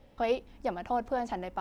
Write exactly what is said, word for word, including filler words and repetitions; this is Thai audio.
เฮ้ยอย่ามาโทษเพื่อนฉันได้ปะ